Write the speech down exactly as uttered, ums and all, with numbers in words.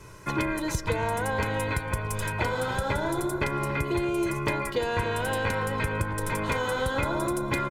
through the sky. Oh, he's the guy.